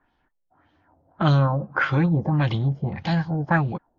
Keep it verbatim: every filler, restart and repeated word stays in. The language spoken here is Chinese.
嗯，可以这么理解，但是在我